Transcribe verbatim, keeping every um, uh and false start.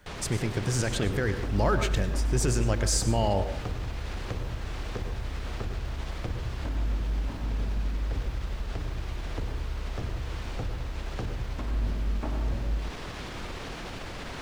Makes me think that this is actually a very large tent. This isn't like a small...